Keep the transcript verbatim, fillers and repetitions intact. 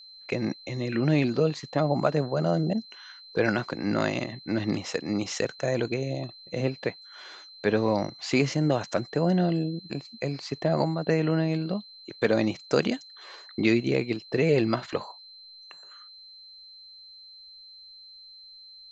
Que en, en el uno y el dos el sistema de combate es bueno también, pero no es, no es, no es ni, cer- ni cerca de lo que es el tres. Pero sigue siendo bastante bueno el, el- el sistema de combate del uno y el dos. y- Pero en historia, yo diría que el tres es el más flojo.